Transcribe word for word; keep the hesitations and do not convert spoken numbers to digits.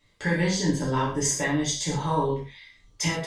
Provisions allowed the Spanish to hold Tet